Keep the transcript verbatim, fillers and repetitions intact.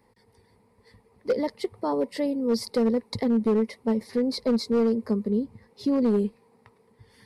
The electric powertrain was developed and built by French engineering company Heuliez.